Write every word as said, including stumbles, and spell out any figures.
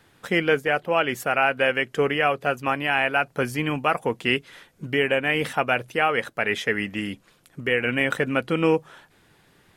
خې له زیاتوالي سره د وکټوريا او تازمانیا ایالت په ځینو برخو کې بیړنۍ خبرتیاوې خبرې شوې دي. بیړنۍ خدماتونو